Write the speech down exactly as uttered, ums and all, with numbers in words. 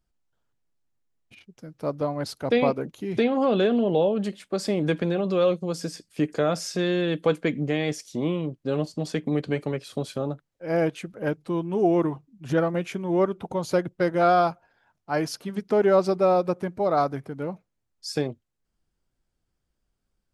Deixa eu tentar dar uma Tem, escapada aqui. tem um rolê no LoL de que, tipo assim, dependendo do elo que você se- ficar, você pode pe- ganhar skin. Eu não, não sei muito bem como é que isso funciona. É, tipo, é tu no ouro. Geralmente no ouro tu consegue pegar a skin vitoriosa da, da temporada, entendeu? Sim.